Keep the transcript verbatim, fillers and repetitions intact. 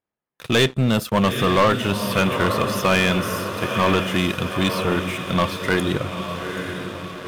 Clayton is one of the largest centres of science, technology and research in Australia.